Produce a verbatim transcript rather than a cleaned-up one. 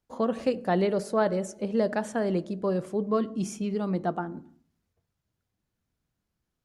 Jorge Calero Suárez es la casa del equipo de fútbol Isidro Metapán.